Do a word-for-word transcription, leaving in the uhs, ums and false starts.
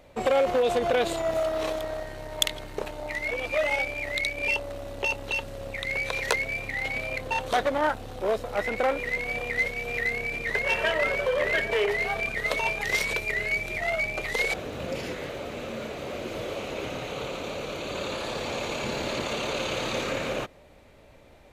Central Cuba seis tres. Baja más, a central.